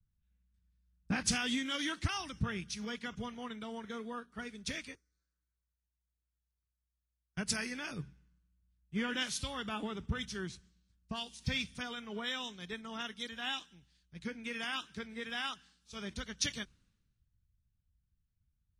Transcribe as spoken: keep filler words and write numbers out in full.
That's how you know you're called to preach. You wake up one morning and don't want to go to work craving chicken. That's how you know. You heard that story about where the preacher's false teeth fell in the well and they didn't know how to get it out and they couldn't get it out, couldn't get it out, so they took a chicken